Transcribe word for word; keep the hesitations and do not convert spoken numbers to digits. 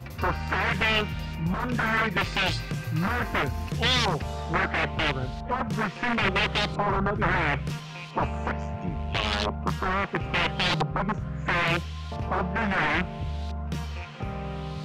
So Friday, Monday, this is Murphy. All workout pattern. Every single workout pattern that you have. So sixty-five percent is by far the biggest size of the year.